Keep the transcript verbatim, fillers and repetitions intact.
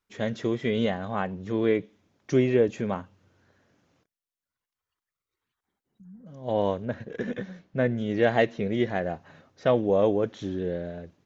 全球巡演的话，你就会追着去吗？哦，那那你这还挺厉害的。像我，我只